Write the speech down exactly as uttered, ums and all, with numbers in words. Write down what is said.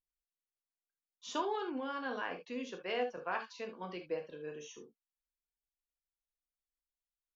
Sân moannen lei ik thús op bêd te wachtsjen oant ik better wurde soe.